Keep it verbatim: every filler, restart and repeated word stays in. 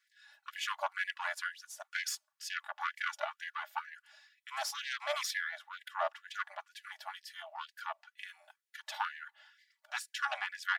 of a show called Men in Blazers. It's the best soccer podcast out there by far. In this little mini-series, World Corrupt, we're talking about the twenty twenty-two World Cup in Qatar. This tournament is very